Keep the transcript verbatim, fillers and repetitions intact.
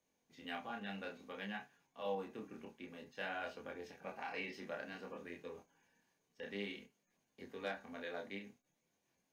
isinya panjang dan sebagainya. Oh, itu duduk di meja sebagai sekretaris, ibaratnya seperti itu. Jadi itulah kembali lagi